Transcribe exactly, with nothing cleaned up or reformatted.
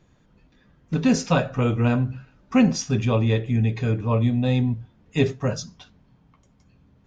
The disk-type program prints the Joliet Unicode volume name if present.